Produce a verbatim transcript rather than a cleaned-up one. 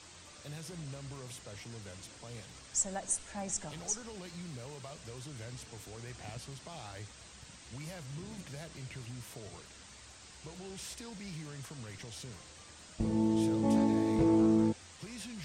and has a number of special events planned. So let's praise God. In order to let you know about those events before they pass us by, we have moved that interview forward, but we'll still be hearing from Rachel soon. So today, please enjoy